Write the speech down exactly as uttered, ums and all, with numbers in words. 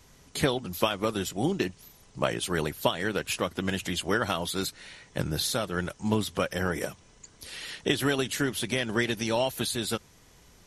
killed and five others wounded by Israeli fire that struck the ministry's warehouses in the southern Muzba area. Israeli troops again raided the offices of